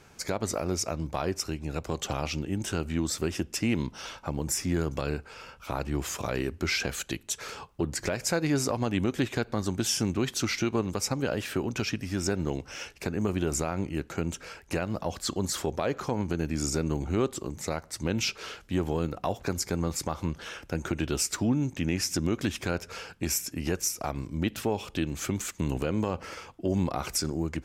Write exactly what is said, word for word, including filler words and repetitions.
Was gab es alles an Beiträgen, Reportagen, Interviews? Welche Themen haben uns hier bei Radio Frei beschäftigt? Und gleichzeitig ist es auch mal die Möglichkeit, mal so ein bisschen durchzustöbern, was haben wir eigentlich für unterschiedliche Sendungen? Ich kann immer wieder sagen, ihr könnt gerne auch zu uns vorbeikommen, wenn ihr diese Sendung hört und sagt, Mensch, wir wollen auch ganz gerne was machen, dann könnt ihr das tun. Die nächste Möglichkeit ist jetzt am Mittwoch, den fünften November um achtzehn Uhr gibt